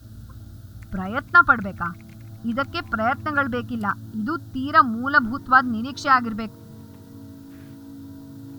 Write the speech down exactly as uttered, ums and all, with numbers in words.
ಪ್ರಯತ್ನ ಪಡ್ಬೇಕಾ? ಇದಕ್ಕೆ ಪ್ರಯತ್ನಗಳು ಬೇಕಿಲ್ಲ. ಇದು ತೀರಾ ಮೂಲಭೂತವಾದ ನಿರೀಕ್ಷೆ ಆಗಿರ್ಬೇಕು.